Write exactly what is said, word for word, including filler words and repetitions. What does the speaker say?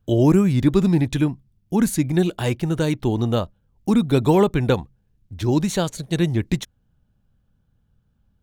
ഓരോ ഇരുപത് മിനിറ്റിലും ഒരു സിഗ്നൽ അയക്കുന്നതായി തോന്നുന്ന ഒരു ഖഗോളപിണ്ഡം ജ്യോതിശാസ്ത്രജ്ഞരെ ഞെട്ടിച്ചു.